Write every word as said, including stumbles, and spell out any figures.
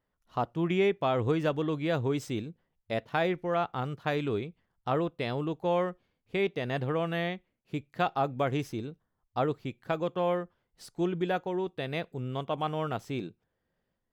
সাঁতুৰিয়েই পাৰ হৈ যাবলগীয়া হৈছিল এঠাইৰ পৰা আন ঠাইলৈ আৰু তেওঁলোকৰ সেই তেনেধৰণে শিক্ষা আগবাঢ়িছিল আৰু শিক্ষাগতৰ স্কুলবিলাকৰো তেনে উন্নতমানৰ নাছিল